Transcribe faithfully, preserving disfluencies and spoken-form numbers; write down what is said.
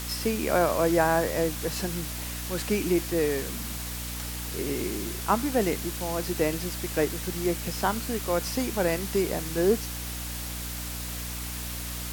se, og, og jeg er sådan måske lidt øh, øh, ambivalent i forhold til dannelsesbegrebet, fordi jeg kan samtidig godt se, hvordan det er med